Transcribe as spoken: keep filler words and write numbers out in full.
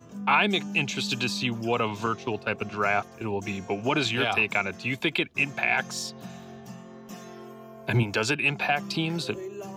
I'm interested to see what a virtual type of draft it will be, but what is your yeah. take on it? Do you think it impacts, I mean, does it impact teams?